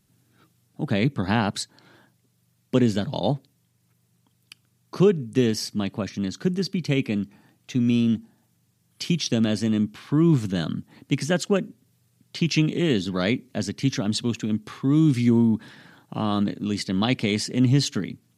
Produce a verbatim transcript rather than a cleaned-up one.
Okay, perhaps. But is that all? Could this, my question is, could this be taken to mean teach them as in improve them? Because that's what teaching is, right? As a teacher, I'm supposed to improve you, um, at least in my case, in history.